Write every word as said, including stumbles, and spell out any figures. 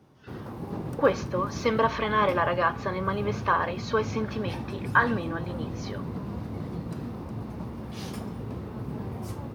Questo sembra frenare la ragazza nel manifestare i suoi sentimenti, almeno all'inizio.